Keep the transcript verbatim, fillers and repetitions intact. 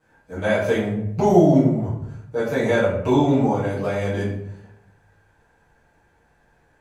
And that thing, boom! That thing had a boom when it landed.